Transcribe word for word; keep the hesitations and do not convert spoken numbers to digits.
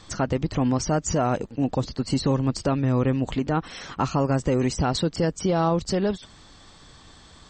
ცხადებით, რომელსაც კონსტიტუციის ორმოცდამეორე მუხლი და ახალგაზრდა იურისტთა ასოციაცია აორცელებს.